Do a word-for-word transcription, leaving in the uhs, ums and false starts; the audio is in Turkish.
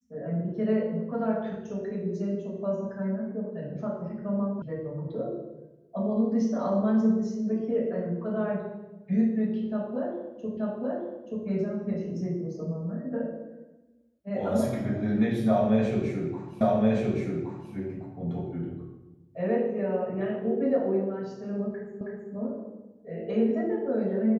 E, Hani bir kere bu kadar Türkçe okuyabileceğim çok fazla kaynak yoktu. Hani ufak tefek romanları okudu. Ama onun dışında Almanca dışındaki hani bu kadar büyük büyük kitaplar, çok kitaplar çok heyecan vericiydi o zamanlarda. E, ama Oysa ki kötülerin hepsini almaya çalışıyorduk. Almaya çalışıyorduk. Sürekli kupon topluyorduk. evet ya, yani o bile oyunlaştırma kısmı kısmı. E, evde de böyle hani